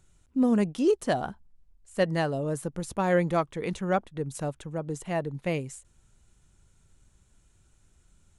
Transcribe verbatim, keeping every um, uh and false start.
Monna Ghita, said Nello as the perspiring doctor interrupted himself to rub his head and face.